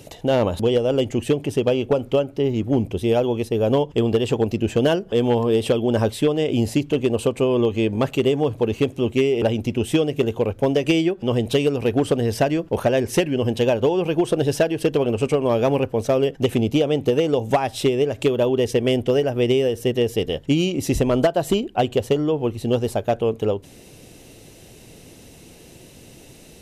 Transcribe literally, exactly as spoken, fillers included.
Nada más. Voy a dar la instrucción que se pague cuanto antes y punto. Si es algo que se ganó, es un derecho constitucional. Hemos hecho algunas acciones. Insisto que nosotros lo que más queremos es, por ejemplo, que las instituciones que les corresponde aquello nos entreguen los recursos necesarios. Ojalá el Servio nos entregara todos los recursos necesarios, ¿cierto?, para que nosotros nos hagamos responsables definitivamente de los baches, de las quebraduras de cemento, de las veredas, etcétera, etcétera. Y si se mandata así, hay que hacerlo porque si no es desacato ante la autoridad.